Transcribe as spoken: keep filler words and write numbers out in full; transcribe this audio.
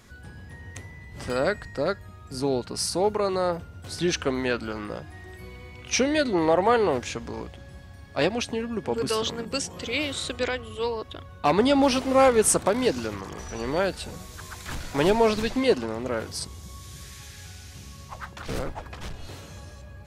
Так, так. Золото собрано. Слишком медленно. Че медленно? Нормально вообще было. А я, может, не люблю по-быстрому. Вы должны быстрее собирать золото. А мне может нравиться по-медленному, понимаете? Мне, может быть, медленно нравится. Так.